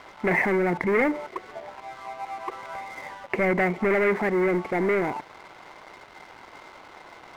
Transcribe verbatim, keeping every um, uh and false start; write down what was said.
lasciamola aprire. Ok dai, non la voglio fare niente, a me va.